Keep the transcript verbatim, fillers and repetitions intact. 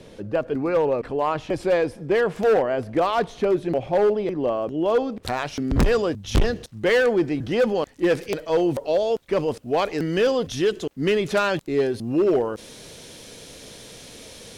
The death and will of Colossians says, therefore, as God's chosen holy love, clothe passion, milligent, bear with thee, give one, if in over all couple of what is milligent many times is war.